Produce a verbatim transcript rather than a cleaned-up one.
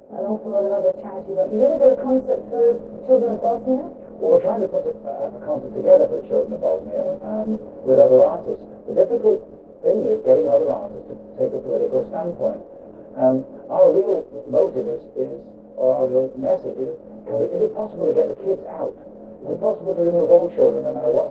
I don't feel another charity, but you didn't do a concert for children of Bosnia? Well, we're trying to put a, a concert together for the children of Bosnia um, with other artists. The difficult thing is getting other artists to take a political standpoint. Um, our real motive is, is, or our real message is, is it possible to get the kids out? Is it possible to remove all children no matter what